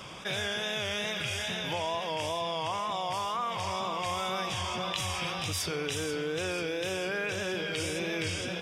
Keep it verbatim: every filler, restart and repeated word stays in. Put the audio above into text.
Vay